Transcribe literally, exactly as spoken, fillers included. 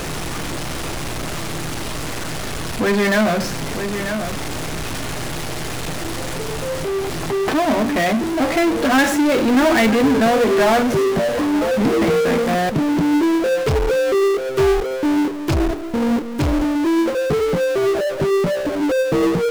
Where's your nose? Where's your nose? Oh, okay. Okay, I see it. You know, I didn't know that dogs do things like that.